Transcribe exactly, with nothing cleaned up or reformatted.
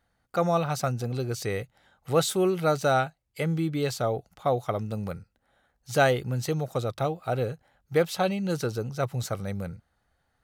कमल हासानजों लोगोसे वसूल राजा एमबीबीएसआव फाव खालामदोंमोन, जाय मोनसे मख'जाथाव आरो बेब्सानि नोजोरजों जाफुंसारनायमोन।